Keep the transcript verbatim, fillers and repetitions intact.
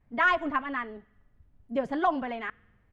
ได้คุณทัพอนันต์เดี๋ยวฉันลงไปเลยนะ